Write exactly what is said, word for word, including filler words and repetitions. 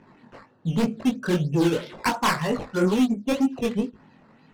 Des pics de apparaissent le long du périphérique.